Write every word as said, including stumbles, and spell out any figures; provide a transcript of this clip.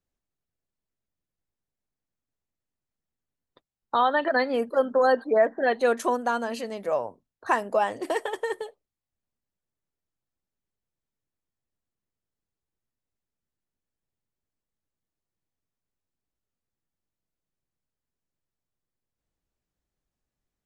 哦，那可能你更多角色就充当的是那种判官。